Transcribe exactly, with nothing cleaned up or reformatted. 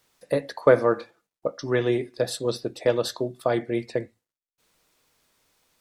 It quivered, but really this was the telescope vibrating.